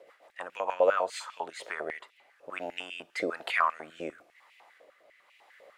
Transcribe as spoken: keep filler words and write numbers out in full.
And above all else, Holy Spirit, we need to encounter you.